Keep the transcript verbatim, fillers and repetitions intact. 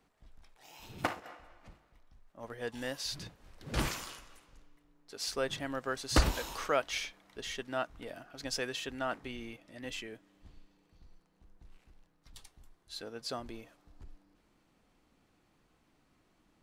Overhead missed. It's a sledgehammer versus a crutch. This should not, yeah, I was gonna say this should not be an issue. So that zombie